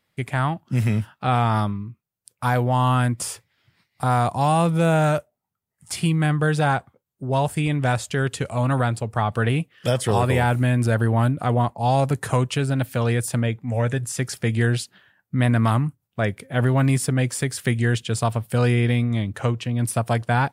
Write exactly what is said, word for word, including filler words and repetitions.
account. Mm-hmm. Um, I want uh, all the team members at Wealthy Investor to own a rental property. That's really all cool. The admins, everyone. I want all the coaches and affiliates to make more than six figures minimum. Like everyone needs to make six figures just off affiliating and coaching and stuff like that.